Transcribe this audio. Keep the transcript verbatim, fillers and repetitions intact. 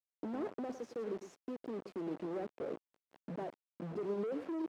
not necessarily speaking to you directly, but delivering